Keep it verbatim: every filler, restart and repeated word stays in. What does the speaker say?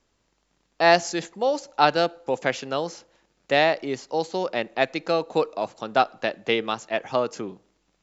As with most other professionals there is also an ethical code of conduct that they must adhere to